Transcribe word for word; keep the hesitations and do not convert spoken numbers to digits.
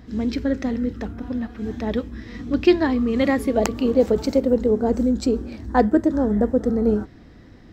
మంచి ఫలితాలు మీరు తప్పకుండా పొందుతారు. ముఖ్యంగా ఈ మీనరాశి వారికి రేపు వచ్చేటటువంటి ఉగాది నుంచి అద్భుతంగా ఉండబోతుందని